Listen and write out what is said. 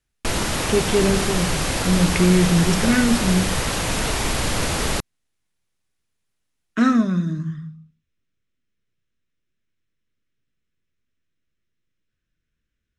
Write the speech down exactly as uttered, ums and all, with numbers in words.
¿Qué quiero hacer? Como que es un descanso. Ah,